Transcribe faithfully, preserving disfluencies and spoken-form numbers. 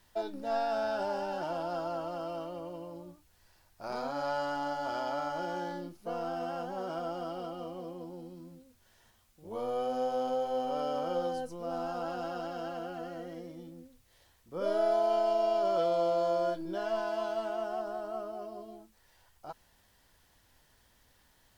now I'm found, was blind, but now